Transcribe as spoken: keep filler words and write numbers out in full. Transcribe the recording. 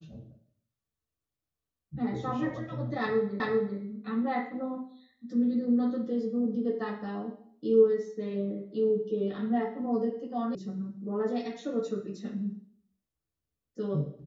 হ্যাঁ, দেশের সবার সবার জন্য জন্য। হতে আরো বেশি আরো বেশি আমরা এখনো, তুমি যদি উন্নত দেশগুলোর দিকে তাকাও, ইউএসএ, ইউকে, আমরা এখনো ওদের থেকে অনেক পিছানো, বলা যায় একশো বছর পিছানো। তো